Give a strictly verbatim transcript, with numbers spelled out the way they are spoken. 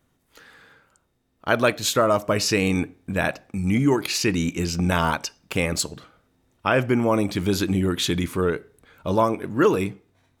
I'd like to start off by saying that New York City is not canceled. I've been wanting to visit New York City for a long, really,